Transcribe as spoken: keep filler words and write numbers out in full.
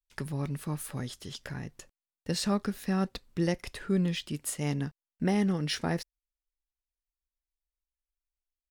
geworden vor Feuchtigkeit. Das Schaukelpferd bleckt höhnisch die Zähne. Mähne und Schweif